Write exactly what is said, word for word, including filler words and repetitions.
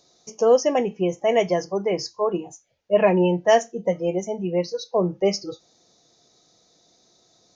Esto se manifiesta en hallazgos de escorias, herramientas y talleres en diversos contextos.